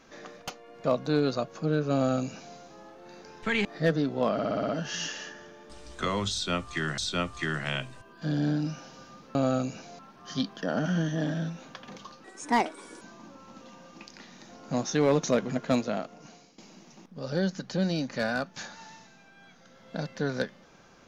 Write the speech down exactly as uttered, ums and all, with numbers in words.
What I'll do is I'll put it on pretty heavy wash. Go suck your suck your head. And on heat jar and start. I'll see what it looks like when it comes out. Well, here's the tuning cap after the